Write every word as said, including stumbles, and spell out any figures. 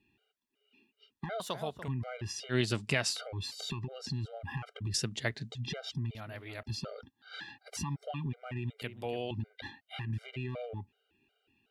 I also hope to invite a series of guest hosts so the listeners won't have to be subjected to just me on every episode. At some point, we might even get bold and video